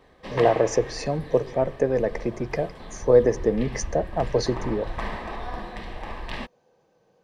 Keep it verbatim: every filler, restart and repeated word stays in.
La recepción por parte de la crítica fue desde mixta a positiva.